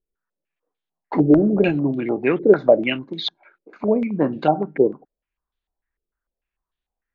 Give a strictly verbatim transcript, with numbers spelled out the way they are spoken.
Como un gran número de otras variantes, fue inventado por